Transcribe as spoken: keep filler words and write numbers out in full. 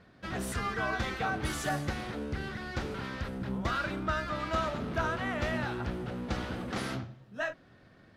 Nessuno li capisce, ma rimangono lontane. Le